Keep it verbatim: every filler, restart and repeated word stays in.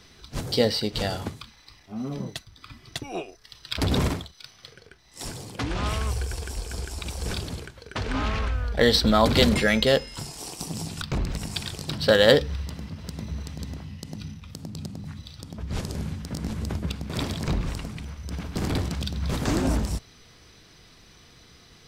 कैसे क्या? I just milk and drink it? Is that it?